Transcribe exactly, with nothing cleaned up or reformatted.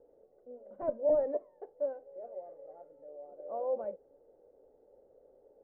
I have one. You have a lot of rods and no water. Oh my